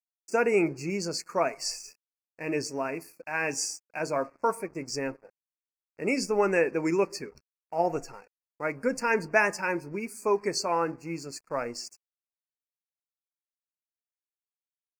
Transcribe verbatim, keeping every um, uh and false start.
studying Jesus Christ and his life as, as our perfect example. And he's the one that, that we look to all the time, right? Good times, bad times, we focus on Jesus Christ.